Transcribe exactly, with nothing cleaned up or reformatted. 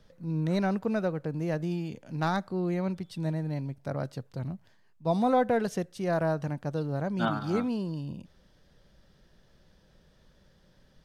నేను అనుకున్నది ఒకటి ఉంది, అది నాకు ఏమనిపించింది అనేది నేను మీకు తర్వాత చెప్తాను. బొమ్మలాటాళ్ళ సెర్చి ఆరాధన కథ ద్వారా మీరు ఏమి